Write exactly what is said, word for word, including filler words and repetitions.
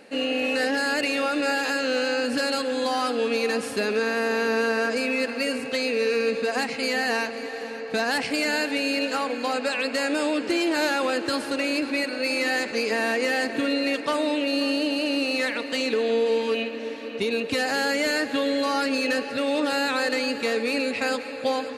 النهار وما أنزل الله من السماء من رزق فأحيا, فأحيا به الأرض بعد موتها وتصريف الرياح آيات لقوم يعقلون تلك آيات الله نتلوها عليك بالحق